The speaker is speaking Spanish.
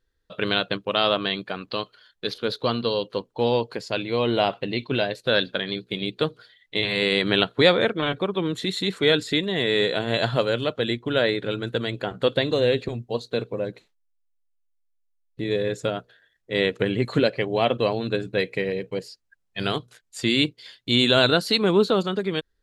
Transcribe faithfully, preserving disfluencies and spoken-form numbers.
La primera temporada me encantó. Después cuando tocó que salió la película esta del Tren Infinito, eh, me la fui a ver, me acuerdo, mm, sí, sí, fui al cine eh, a, a ver la película y realmente me encantó. Tengo de hecho un póster por aquí de esa eh, película que guardo aún desde que, pues, ¿no? Sí, y la verdad sí, me gusta bastante que